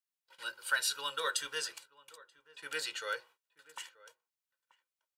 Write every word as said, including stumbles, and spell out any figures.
Francisco Lindor, too busy. Too busy, Troy.